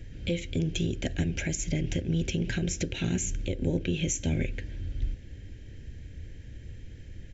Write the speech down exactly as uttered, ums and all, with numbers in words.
If indeed the unprecedented meeting comes to pass, it will be historic.